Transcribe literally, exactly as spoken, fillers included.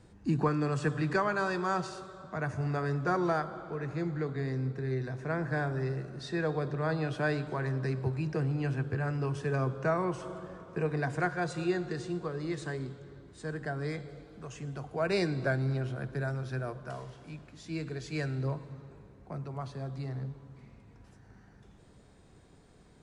Y cuando nos explicaban además, para fundamentarla, por ejemplo, que entre la franja de cero a cuatro años hay cuarenta y poquitos niños esperando ser adoptados, pero que en la franja siguiente, cinco a diez, hay cerca de doscientos cuarenta niños esperando ser adoptados. Y sigue creciendo cuanto más edad tienen.